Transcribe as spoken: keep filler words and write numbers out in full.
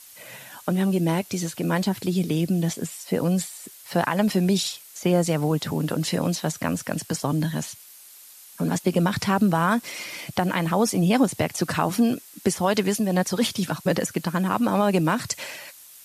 Und wir haben gemerkt, dieses gemeinschaftliche Leben, das ist für uns, vor allem für mich, sehr, sehr wohltuend und für uns was ganz, ganz Besonderes. Und was wir gemacht haben, war, dann ein Haus in Heroldsberg zu kaufen. Bis heute wissen wir nicht so richtig, warum wir das getan haben, haben wir gemacht.